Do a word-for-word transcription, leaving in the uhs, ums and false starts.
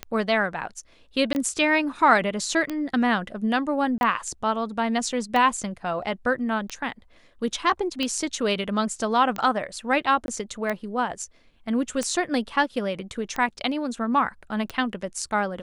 or thereabouts. He had been staring hard at a certain amount of number one Bass bottled by Messrs. Bass and Co. at Burton-on-Trent, which happened to be situated amongst a lot of others right opposite to where he was, and which was certainly calculated to attract anyone's remark on account of its scarlet